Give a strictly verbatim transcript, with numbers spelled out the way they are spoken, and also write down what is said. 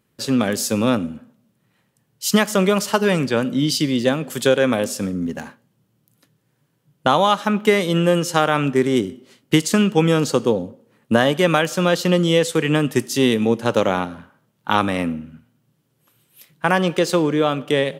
하신 말씀은 신약성경 사도행전 이십이 장 구 절의 말씀입니다. 나와 함께 있는 사람들이 빛은 보면서도 나에게 말씀하시는 이의 소리는 듣지 못하더라. 아멘. 하나님께서 우리와 함께